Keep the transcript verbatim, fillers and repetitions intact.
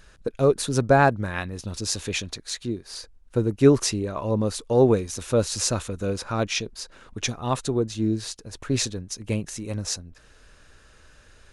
That Oates was a bad man is not a sufficient excuse, for the guilty are almost always the first to suffer those hardships which are afterwards used as precedents against the innocent.